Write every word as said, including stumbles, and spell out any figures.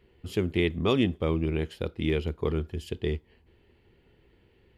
seventy-eight million pounds in the next thirty years, according to City.